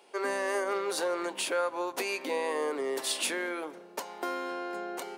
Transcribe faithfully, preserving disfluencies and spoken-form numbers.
And the trouble began, it's true.